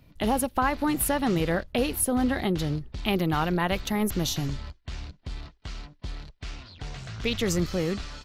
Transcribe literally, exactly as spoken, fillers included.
It has a five point seven liter eight-cylinder engine and an automatic transmission. Features include